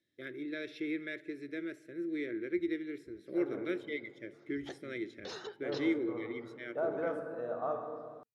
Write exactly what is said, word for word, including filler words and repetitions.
Yani illa şehir merkezi demezseniz bu yerlere gidebilirsiniz. Oradan da şeye geçer, Gürcistan'a geçer. Bence iyi olur yani, iyi bir seyahat olur. Ya biraz e, abi